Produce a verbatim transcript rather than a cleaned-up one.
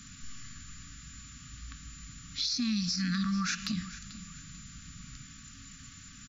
Все единорожки.